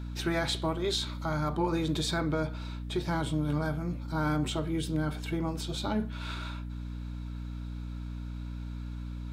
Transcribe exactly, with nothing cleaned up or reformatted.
Three S bodies. Uh, I bought these in December two thousand eleven, um, so I've used them now for three months or so.